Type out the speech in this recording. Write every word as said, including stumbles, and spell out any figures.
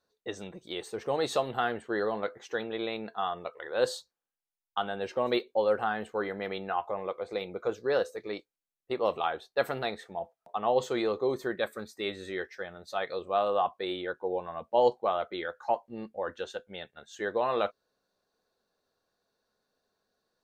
isn't the case. There's going to be some times where you're going to look extremely lean and look like this, and then there's going to be other times where you're maybe not going to look as lean, because realistically, people have lives, different things come up, and also you'll go through different stages of your training cycles, whether that be you're going on a bulk, whether it be you're cutting, or just at maintenance. So you're going to look